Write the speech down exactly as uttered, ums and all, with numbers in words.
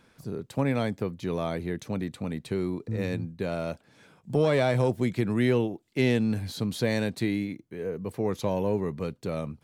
the twenty-ninth of July here, twenty twenty-two, mm-hmm. and uh, boy, I hope we can reel in some sanity uh, before it's all over. But um,